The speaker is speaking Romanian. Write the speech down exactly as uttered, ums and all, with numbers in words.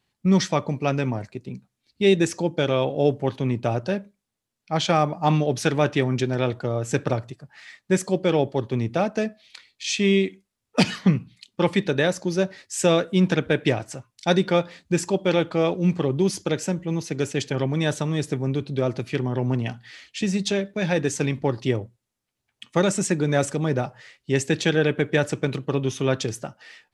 nu-și fac un plan de marketing. Ei descoperă o oportunitate, așa am observat eu în general că se practică. Descoperă o oportunitate și profită de ea, scuze, să intre pe piață. Adică descoperă că un produs, spre exemplu, nu se găsește în România sau nu este vândut de o altă firmă în România. Și zice, păi haide să-l import eu. Fără să se gândească, măi da, este cerere pe piață pentru produsul acesta.